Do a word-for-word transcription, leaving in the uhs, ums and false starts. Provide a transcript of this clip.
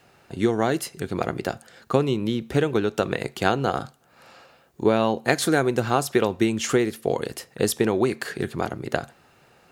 You're right. 이렇게 말합니다. 건이 네 폐렴 걸렸다며 걔안나? Well, actually I'm in the hospital being treated for it. It's been a week. 이렇게 말합니다.